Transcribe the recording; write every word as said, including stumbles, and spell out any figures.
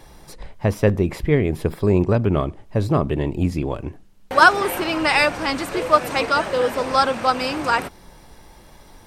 has said the experience of fleeing Lebanon has not been an easy one. While we were sitting in the airplane just before takeoff, there was a lot of bombing. Like